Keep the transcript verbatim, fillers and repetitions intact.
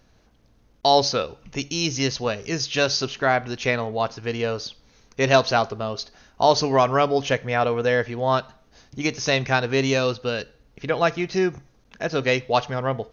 Also, the easiest way is just subscribe to the channel and watch the videos. It helps out the most. Also, we're on Rumble. Check me out over there if you want. You get the same kind of videos, but if you don't like YouTube, that's okay. Watch me on Rumble.